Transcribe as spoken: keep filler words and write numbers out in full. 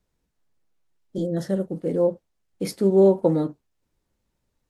y no se recuperó. Estuvo como